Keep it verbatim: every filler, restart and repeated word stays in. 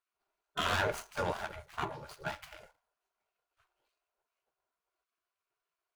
I was still having trouble with my game.